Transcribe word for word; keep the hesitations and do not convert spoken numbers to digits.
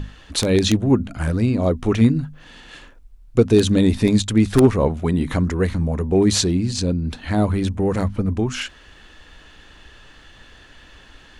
Say as you would, Ailey, I put in. But there's many things to be thought of when you come to reckon what a boy sees and how he's brought up in the bush.